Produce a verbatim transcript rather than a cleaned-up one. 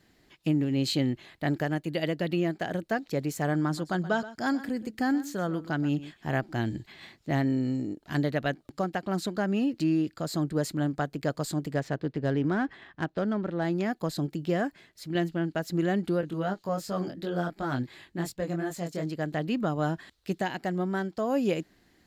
Indonesian. Dan karena tidak ada gading yang tak retak, jadi saran, masukan, bahkan kritikan selalu kami harapkan. Dan Anda dapat kontak langsung kami di nol dua sembilan empat tiga nol tiga satu tiga lima atau nomor lainnya nol tiga sembilan sembilan empat sembilan dua dua nol delapan. Nah, sebagaimana saya janjikan tadi bahwa kita akan memantau yaitu